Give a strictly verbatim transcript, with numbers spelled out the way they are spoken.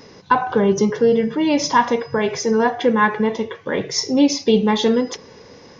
Upgrades included rheostatic brakes and electromagnetic brakes, new speed measurement